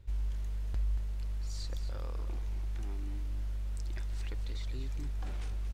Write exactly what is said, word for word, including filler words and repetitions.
So um, yeah, flip this lever.